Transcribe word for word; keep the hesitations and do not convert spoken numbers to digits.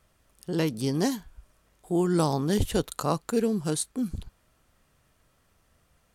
Leggene, hun laner kjøttkaker om høsten.